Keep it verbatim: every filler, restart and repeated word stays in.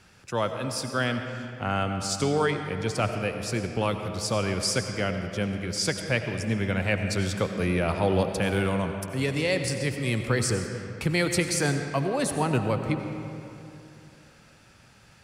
Drive Instagram um, story, and just after that you'll see the bloke that decided he was sick of going to the gym to get a six-pack. It was never going to happen, so he just got the uh, whole lot tattooed on him. Yeah, the abs are definitely impressive. Camille texts in, I've always wondered why people...